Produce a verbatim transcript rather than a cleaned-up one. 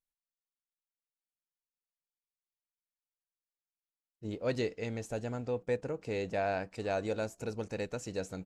Y oye, eh, me está llamando Petro que ya, que ya dio las tres volteretas y ya están